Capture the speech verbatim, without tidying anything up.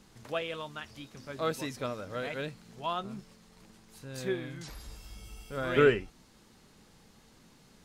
wail on that decomposing. Oh, I see, he's gone up there. Right, ready? One, two, two three. three.